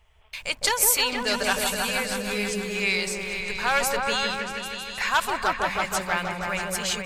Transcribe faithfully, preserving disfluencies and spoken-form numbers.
It does seem, though, that after years and years and years, the powers that be haven't got their heads around the great issue